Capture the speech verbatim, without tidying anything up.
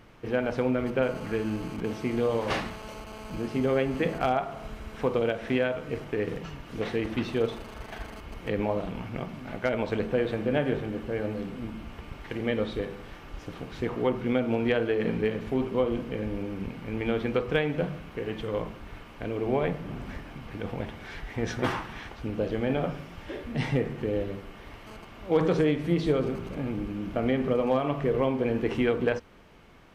Ya en la segunda mitad del, del, siglo, del siglo veinte a fotografiar este, los edificios eh, modernos, ¿no? Acá vemos el Estadio Centenario, es el estadio donde primero se, se, se jugó el primer mundial de, de fútbol en, en mil novecientos treinta, que de hecho en Uruguay, pero bueno, eso es un detalle menor. Este, o estos edificios eh, también protomodernos que rompen el tejido clásico